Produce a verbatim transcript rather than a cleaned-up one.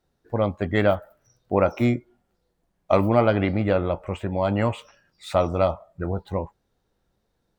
por Antequera, por aquí, alguna lagrimilla en los próximos años saldrá de vuestros